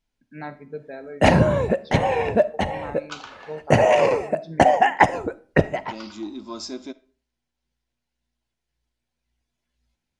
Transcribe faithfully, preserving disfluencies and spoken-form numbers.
na vida dela, tipo, um pouco mais voltada de mim. Entendi. E você fez...